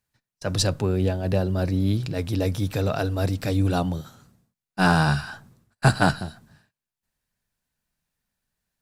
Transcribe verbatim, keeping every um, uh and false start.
Siapa-siapa yang ada almari, lagi-lagi kalau almari kayu lama. Ah.